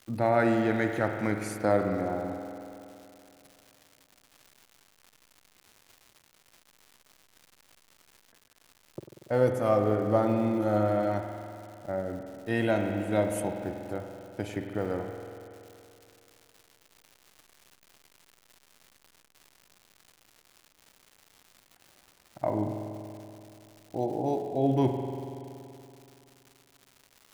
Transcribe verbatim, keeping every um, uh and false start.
Daha iyi yemek yapmak isterdim ya. Evet abi ben eee, eee, eğlendim. Güzel bir sohbetti. Teşekkür ederim. Abi, o, o, oldu.